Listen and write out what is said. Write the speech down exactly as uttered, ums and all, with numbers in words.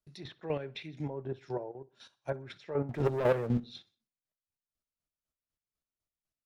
described his modest role: "I was thrown to the lions".